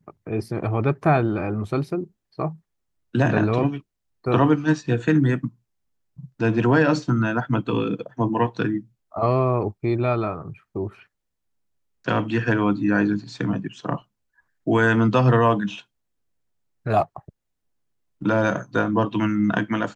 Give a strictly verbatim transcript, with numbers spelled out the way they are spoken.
اسم- هو ده بتاع ال- المسلسل صح؟ لا ده لا، اللي هو تراب بتاع- تراب الماس هي فيلم يا ابني. ده دي رواية أصلا لأحمد أحمد مراد تقريبا. اه اوكي، لا لا لا مشفتوش. طب دي حلوة، دي عايزة تتسمع دي بصراحة. ومن ظهر راجل. لا. لا لا، ده برضو من أجمل